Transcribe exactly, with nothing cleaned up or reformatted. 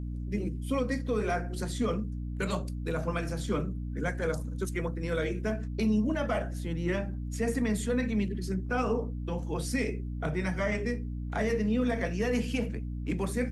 del solo texto de la acusación, perdón, de la formalización, del acta de la formalización que hemos tenido a la vista, en ninguna parte, señoría, se hace mención a que mi representado, don José Atenas Gaete, haya tenido la calidad de jefe. Y por cierto,